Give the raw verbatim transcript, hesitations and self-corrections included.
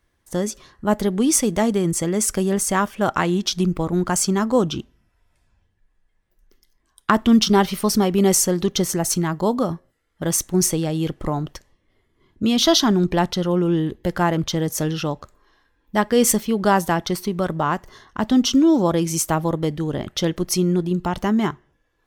Astăzi va trebui să-i dai de înțeles că el se află aici din porunca sinagogii. Atunci n-ar fi fost mai bine să-l duceți la sinagogă? Răspunse Iair prompt. Mie și așa nu-mi place rolul pe care îmi cereți să-l joc. Dacă e să fiu gazda acestui bărbat, atunci nu vor exista vorbe dure, cel puțin nu din partea mea.